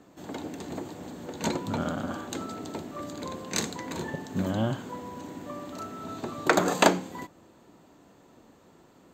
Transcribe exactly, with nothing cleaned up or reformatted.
Nah, nah.